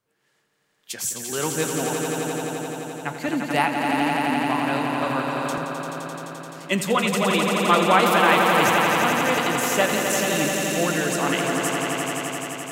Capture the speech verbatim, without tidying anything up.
Just a little bit more. Now, couldn't that be the motto of our culture? In twenty twenty, my wife and I placed one hundred seventeen orders on Amazon.